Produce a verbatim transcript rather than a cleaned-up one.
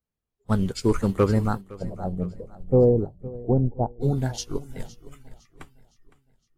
Cuando surge un problema, generalmente Zoe la encuentra una solución.